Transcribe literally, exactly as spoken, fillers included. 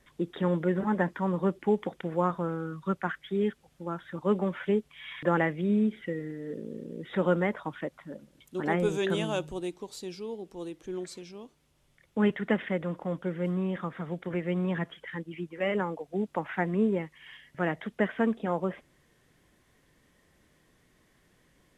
et qui ont besoin d'un temps de repos pour pouvoir euh, repartir, pour pouvoir se regonfler dans la vie, se, se remettre en fait. Donc voilà, on peut venir comme... pour des courts séjours ou pour des plus longs séjours ? Oui, tout à fait. Donc on peut venir, enfin vous pouvez venir à titre individuel, en groupe, en famille. Voilà, toute personne qui en ressent